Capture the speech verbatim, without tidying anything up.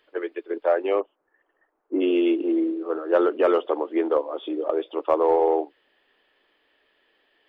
hace veinte, treinta años y, y bueno, ya lo, ya lo estamos viendo. Ha sido, ha destrozado